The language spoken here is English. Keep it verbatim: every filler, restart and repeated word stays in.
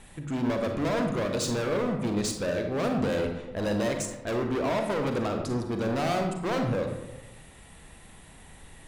To dream of a blonde goddess in her own Venusberg one day, and the next I would be off over the mountains with a large Brunhild.